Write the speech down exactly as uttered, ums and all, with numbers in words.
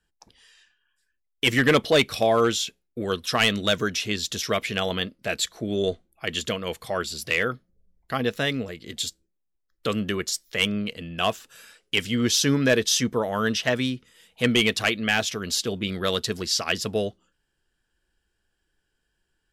If you're going to play Cars or try and leverage his disruption element, that's cool. I just don't know if Cars is there kind of thing. Like, it just doesn't do its thing enough. If you assume that it's super orange heavy, him being a Titan Master and still being relatively sizable